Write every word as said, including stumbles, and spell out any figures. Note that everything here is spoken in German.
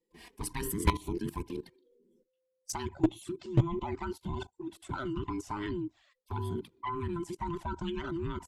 das beste Set von dir verdient. Sei gut zu dir und dann kannst du auch gut zu anderen sein. So sieht man, wenn man sich deine Vorträge anhört.